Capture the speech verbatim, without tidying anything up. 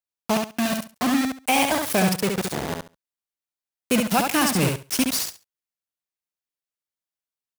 Allerførste episode. En podcast med tips,